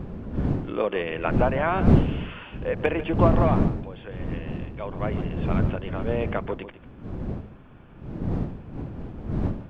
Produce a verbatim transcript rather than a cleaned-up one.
Lore landarea, e, perritxuko arroa, pues, e, gaur bai, zalantzarik gabe, kanpotik